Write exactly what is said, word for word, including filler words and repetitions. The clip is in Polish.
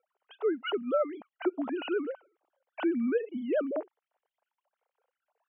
Stoi przed nami, czy uwierzymy? Czy my jemu?